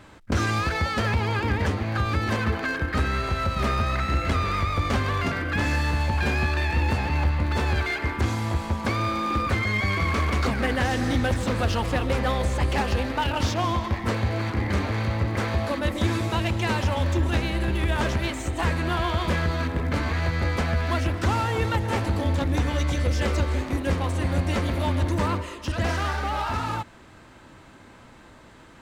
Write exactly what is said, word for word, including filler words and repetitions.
Animal sauvage enfermé dans sa cage et marchant, comme un vieux marécage entouré de nuages et stagnant. Moi je cogne ma tête contre un mur qui rejette une pensée me délivrant de toi. Je t'aime à mort.